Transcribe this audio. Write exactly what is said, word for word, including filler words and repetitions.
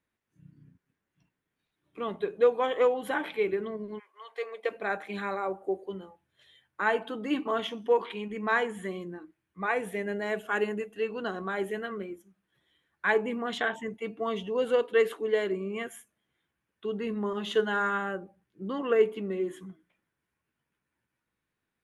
Pronto, eu, eu uso aquele, eu não, não, não tenho muita prática em ralar o coco, não. Aí tu desmancha um pouquinho de maisena. Maisena não é farinha de trigo, não, é maisena mesmo. Aí desmancha assim, tipo umas duas ou três colherinhas, tu desmancha na, no leite mesmo.